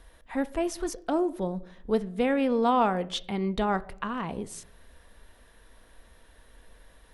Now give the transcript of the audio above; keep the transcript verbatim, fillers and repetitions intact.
Her face was oval, with very large and dark eyes.